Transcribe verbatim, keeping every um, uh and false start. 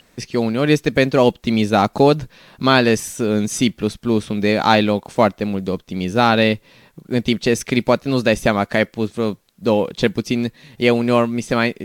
eu uneori este pentru a optimiza cod, mai ales în C plus plus, unde ai loc foarte mult de optimizare, în timp ce scrii poate nu-ți dai seama că ai pus vreo două, cel puțin e uneori mi se mai